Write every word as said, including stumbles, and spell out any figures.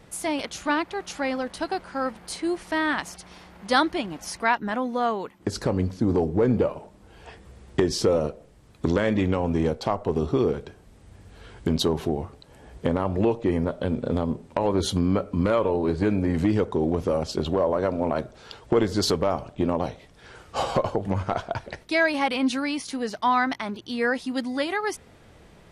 say a tractor trailer took a curve too fast, dumping its scrap metal load. It's coming through the window. It's uh, landing on the uh, top of the hood and so forth. And I'm looking, and, and I'm, all this me metal is in the vehicle with us as well. Like, I'm going like, what is this about? You know, like, oh my. Gary had injuries to his arm and ear. He would later receive